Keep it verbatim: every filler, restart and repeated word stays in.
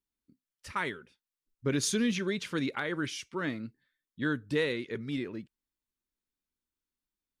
tired. But as soon as you reach for the Irish Spring, your day immediately